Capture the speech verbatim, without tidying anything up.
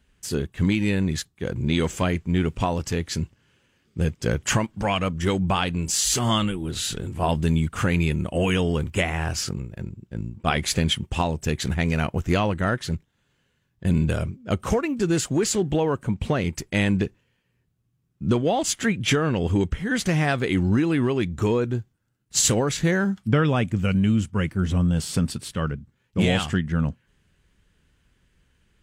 He's a comedian. He's a neophyte, new to politics, and that uh, Trump brought up Joe Biden's son, who was involved in Ukrainian oil and gas and, and, and by extension politics and hanging out with the oligarchs. And, and uh, according to this whistleblower complaint, and the Wall Street Journal, who appears to have a really, really good source here. They're like the newsbreakers on this since it started, the yeah. Wall Street Journal.